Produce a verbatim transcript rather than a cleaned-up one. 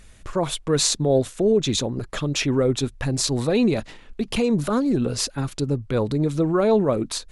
Prosperous small forges on the country roads of Pennsylvania became valueless after the building of the railroads.